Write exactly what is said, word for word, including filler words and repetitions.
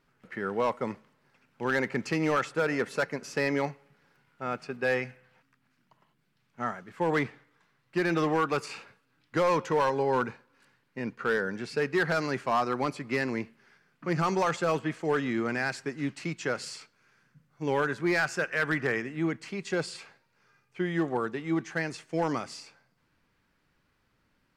Here, welcome. We're going to continue our study of Second Samuel uh, today. All right, before we get into the Word, let's go to our Lord in prayer and just say, Dear Heavenly Father, once again we, we humble ourselves before you and ask that you teach us, Lord, as we ask that every day, that you would teach us through your Word, that you would transform us